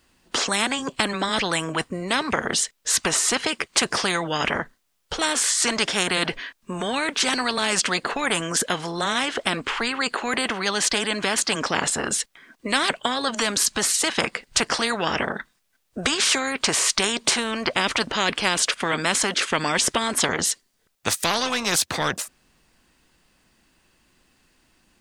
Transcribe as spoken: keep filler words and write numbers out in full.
planning and modeling with numbers specific to Clearwater, plus syndicated more generalized recordings of live and pre-recorded real estate investing classes, not all of them specific to Clearwater. Be sure to stay tuned after the podcast for a message from our sponsors. The following is part